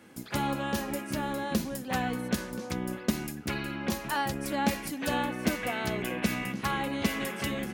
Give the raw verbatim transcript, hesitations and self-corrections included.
Cover it all up with lies. I tried to laugh about it, hiding the tears